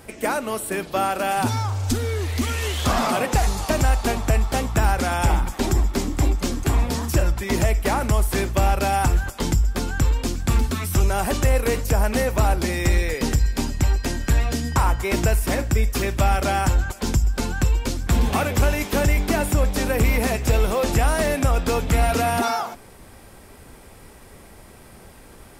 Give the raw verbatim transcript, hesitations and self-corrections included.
क्या नो से बारह अरे टन टना टन टन टन तारा चलती है क्या नो से बारह। सुना है तेरे चाहने वाले आगे दस है पीछे बारह। और खड़ी खड़ी क्या सोच रही है, चल हो जाए नौ दो ग्यारह।